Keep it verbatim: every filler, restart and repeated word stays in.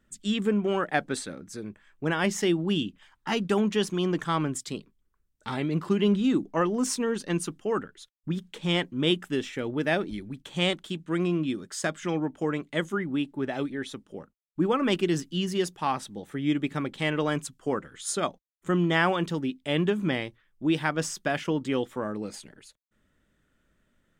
even more episodes. And when I say we, I don't just mean the Commons team. I'm including you, our listeners and supporters. We can't make this show without you. We can't keep bringing you exceptional reporting every week without your support. We want to make it as easy as possible for you to become a Canadaland supporter. So, from now until the end of May, we have a special deal for our listeners.